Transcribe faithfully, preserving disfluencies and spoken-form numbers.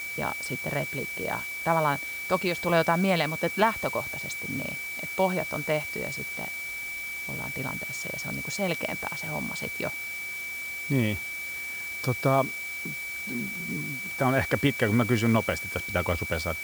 ja sitten repliikki. Ja tavallaan, toki jos tulee jotain mieleen, mutta et lähtökohtaisesti niin, että pohjat on tehty ja sitten ollaan tilanteessa ja se on niinku selkeämpää se homma sitten jo. Niin. Tota, tämä on ehkä pitkä, kun mä kysyn nopeasti, tässä pitää kohta rupea